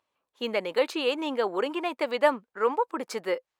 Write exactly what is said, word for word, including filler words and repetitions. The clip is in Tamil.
இந்த நிகழ்ச்சியை நீங்க ஒருங்கிணைத்த விதம் ரொம்ப பிடிச்சது.